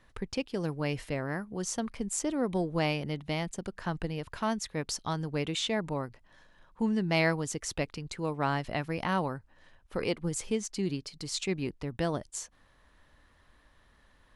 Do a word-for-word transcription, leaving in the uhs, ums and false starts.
particular wayfarer was some considerable way in advance of a company of conscripts on the way to Cherbourg, whom the mayor was expecting to arrive every hour, for it was his duty to distribute their billets.